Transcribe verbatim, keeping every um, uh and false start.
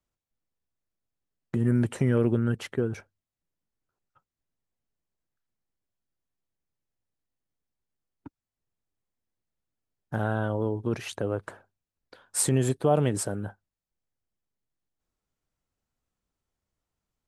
Günün bütün yorgunluğu çıkıyordur. Ha, olur işte bak. Sinüzit var mıydı sende?